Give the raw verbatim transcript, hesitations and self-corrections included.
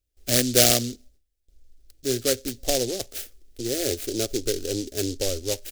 And um, there's a great big pile of rocks. Yeah, it's nothing but, and, and by rocks